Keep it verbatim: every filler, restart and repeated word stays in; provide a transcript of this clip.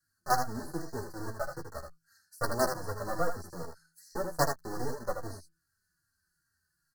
как не существенных ошибках. Согласно законодательству, в счет фактуре допустим